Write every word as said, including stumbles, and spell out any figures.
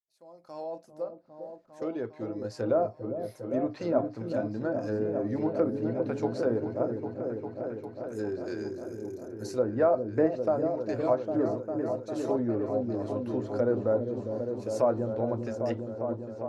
Şu an kahvaltıda şöyle yapıyorum mesela. Bir rutin yaptım kendime. Eee, yumurta rutini. Yumurta çok severim ben. Eee, mesela ya beş tane yumurtayı haşlıyorum, işte soyuyorum, ondan sonra tuz, karabiber, işte salyan, domates, ekmek.